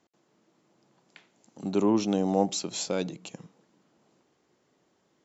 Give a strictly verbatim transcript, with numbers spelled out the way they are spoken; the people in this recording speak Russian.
дружные мопсы в садике